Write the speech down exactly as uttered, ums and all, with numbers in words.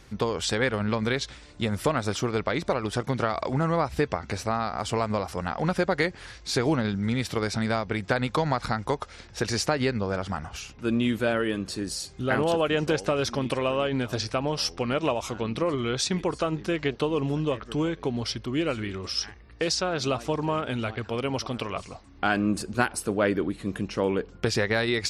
severo en Londres y en zonas del sur del país para luchar contra una nueva cepa que está asolando la zona. Una cepa que, según el ministro de Sanidad británico, Matt Hancock, se les está yendo de las manos. La nueva variante está descontrolada y necesitamos ponerla bajo control. Es importante que todo el mundo actúe como si tuviera el virus. Esa es la forma en la que podremos controlarlo. Pese a que hay